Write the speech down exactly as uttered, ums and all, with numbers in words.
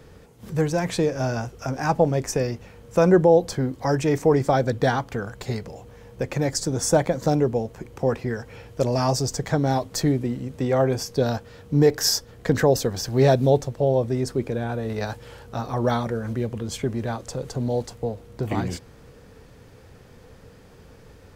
There's actually a, an Apple makes a Thunderbolt to R J forty-five adapter cable that connects to the second Thunderbolt port here that allows us to come out to the, the Artist uh, Mix control surface. If we had multiple of these, we could add a, uh, a router and be able to distribute out to, to multiple devices.